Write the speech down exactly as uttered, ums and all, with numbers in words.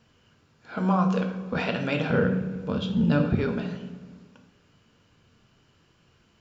Her mother, who had made her, was no human.